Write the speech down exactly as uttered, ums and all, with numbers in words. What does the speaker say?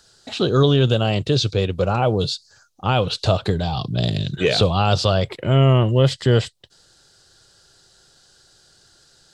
actually earlier than I anticipated, but I was I was tuckered out, man. Yeah. So I was like, uh, let's just